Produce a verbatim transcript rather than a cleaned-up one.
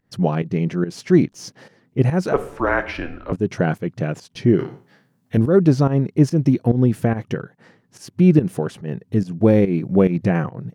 It's wide, dangerous streets. It has a fraction of the traffic deaths, too. And road design isn't the only factor. Speed enforcement is way, way down.